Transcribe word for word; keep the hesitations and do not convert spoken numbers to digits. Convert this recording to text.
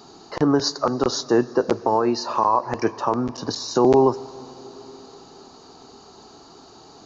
Alchemist understood that the boy's heart had returned to the soul of